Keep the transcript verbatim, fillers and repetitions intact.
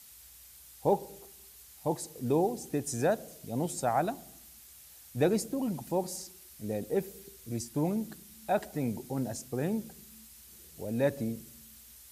هوك هوكس لو ستيتس ذات ينص على the restoring force اللي هي الاف restoring acting on a spring والتي